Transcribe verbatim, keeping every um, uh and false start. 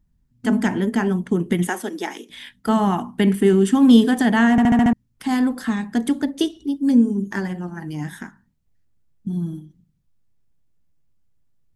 จำกัดเรื่องการลงทุนเป็นสัดส่วนใหญ่ก็เป็นฟิลช่วงนี้ก็จะได้แค่ลูกค้ากระจุกกระจิกนิดนึงอะไรประมาณเนี้ยค่ะอืม